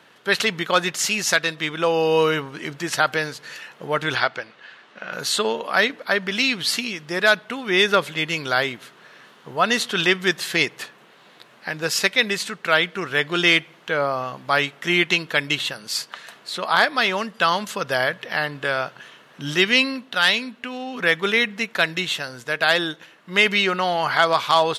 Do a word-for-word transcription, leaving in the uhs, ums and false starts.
Especially because it sees certain people, oh, if, if this happens, what will happen? Uh, so I, I believe, see, there are two ways of leading life. One is to live with faith. And the second is to try to regulate uh, by creating conditions. So I have my own term for that. And uh, living, trying to regulate the conditions that I'll maybe, you know, have a house